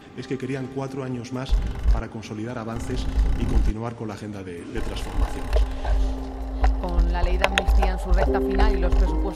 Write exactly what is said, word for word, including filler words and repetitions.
es que querían cuatro años más para consolidar avances y continuar con la agenda de, de transformaciones. Con la ley de amnistía en su recta final y los presupuestos